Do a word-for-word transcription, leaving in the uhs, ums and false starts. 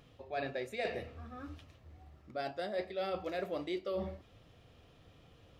cuarenta y siete. Ajá. Va, entonces aquí le vamos a poner fondito